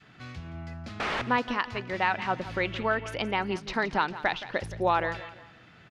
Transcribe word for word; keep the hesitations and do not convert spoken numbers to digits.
My cat figured out how the fridge works, and now he's turned on fresh, crisp water.